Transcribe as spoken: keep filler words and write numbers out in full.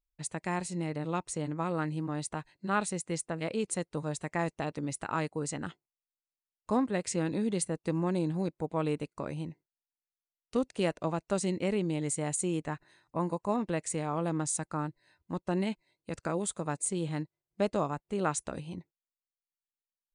kärsineiden lapsien vallanhimoista, narsistista ja itsetuhoista käyttäytymistä aikuisena. Kompleksi on yhdistetty moniin huippupoliitikkoihin. Tutkijat ovat tosin erimielisiä siitä, onko kompleksia olemassakaan, mutta ne, jotka uskovat siihen, vetoavat tilastoihin.